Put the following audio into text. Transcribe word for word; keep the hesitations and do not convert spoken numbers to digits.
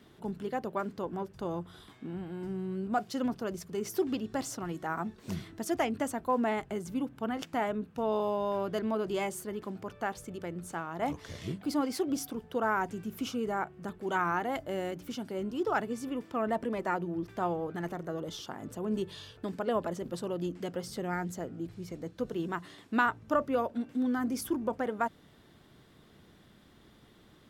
complicato quanto molto mm, c'è molto da discutere. Disturbi di personalità, mm. personalità intesa come sviluppo nel tempo del modo di essere, di comportarsi, di pensare. Okay. Qui sono disturbi strutturati, difficili da, da curare, eh, difficili anche da individuare, che si sviluppano nella prima età adulta o nella tarda adolescenza. Quindi non parliamo per esempio solo di depressione o ansia, di cui si è detto prima, ma proprio un, un disturbo pervasivo